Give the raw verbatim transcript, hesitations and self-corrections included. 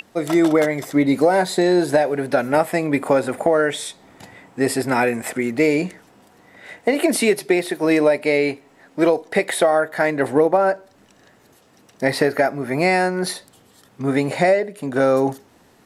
Of you wearing three D glasses, that would have done nothing because, of course, this is not in three D. And you can see it's basically like a little Pixar kind of robot. Like I said, it's got moving hands, moving head, can go